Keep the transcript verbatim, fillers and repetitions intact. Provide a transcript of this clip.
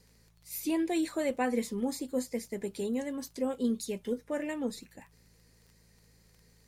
Siendo hijo de padres músicos desde pequeño demostró inquietud por la música.